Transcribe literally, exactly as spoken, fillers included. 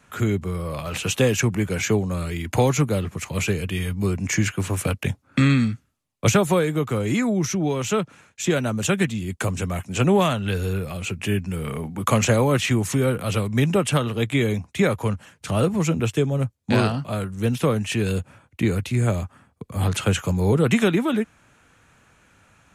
købe altså statsobligationer i Portugal, på trods af, at det er mod den tyske forfatning. Mm. Og så for ikke at gøre E U sur, så siger han, at så kan de ikke komme til magten. Så nu har han lavet altså, den øh, konservative flere, altså mindretalregering. De har kun tredive procent af stemmerne mod ja. venstreorienterede, de, og de har halvtreds komma otte, og de kan alligevel ikke.